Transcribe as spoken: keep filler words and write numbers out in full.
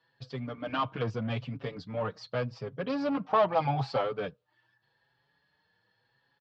the monopolies are making things more expensive. But isn't a problem also that